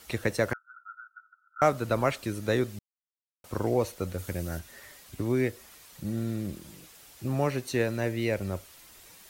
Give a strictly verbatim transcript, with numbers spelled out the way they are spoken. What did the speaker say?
хотя, правда, домашки задают просто до хрена. Вы м- можете, наверное,